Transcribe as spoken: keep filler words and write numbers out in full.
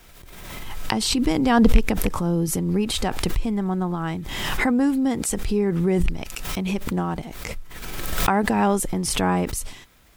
As she bent down to pick up the clothes and reached up to pin them on the line, her movements appeared rhythmic and hypnotic. Argyles and stripes